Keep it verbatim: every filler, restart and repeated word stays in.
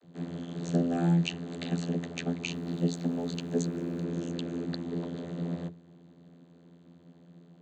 The large Catholic church is the most visible.